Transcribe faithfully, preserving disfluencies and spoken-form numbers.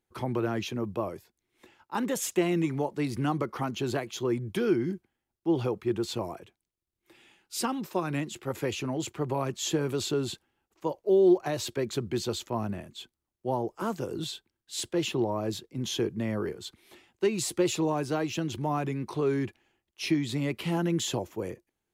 combination of both. Understanding what these number crunchers actually do will help you decide. Some finance professionals provide services for all aspects of business finance, while others specialise in certain areas. These specialisations might include choosing accounting software,